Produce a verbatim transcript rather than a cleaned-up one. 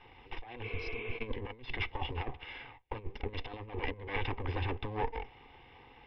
Das war eigentlich, dass ich über mich gesprochen habe und mich dann nochmal bei ihm gemeldet habe und gesagt habe, du,